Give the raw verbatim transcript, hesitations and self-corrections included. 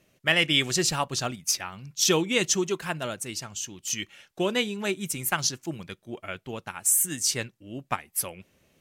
Melody， 我是十号捕手李强。九月初就看到了这项数据，国内因为疫情丧失父母的孤儿多达四千五百宗。